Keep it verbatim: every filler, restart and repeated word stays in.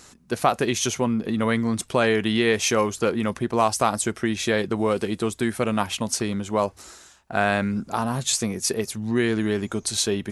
the fact that he's just won, you know, England's Player of the Year shows that, you know, people are starting to appreciate the work that he does do for the national team as well. Um, and I just think it's it's really, really good to see.